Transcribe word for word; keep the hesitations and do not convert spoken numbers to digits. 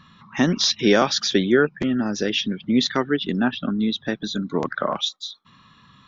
Hence, he asks for Europeanization of news coverage in national newspapers and broadcasts.